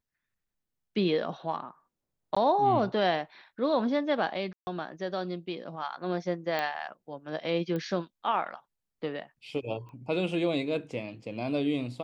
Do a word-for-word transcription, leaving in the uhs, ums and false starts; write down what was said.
B 的话，哦，嗯，对，如果我们现在把 A 装满，再倒进 B 的话，那么现在我们的 A 就剩二了，对不对？是的，它就是用一个简简单的运算